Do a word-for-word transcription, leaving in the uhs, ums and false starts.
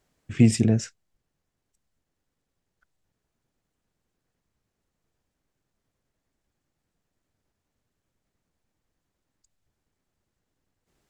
difíciles.